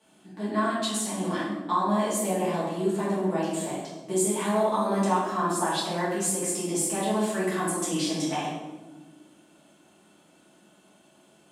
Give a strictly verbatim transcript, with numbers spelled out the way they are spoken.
But not just anyone. Alma is there to help you find the right fit. Visit helloalma.com slash therapy sixty to schedule a free consultation today.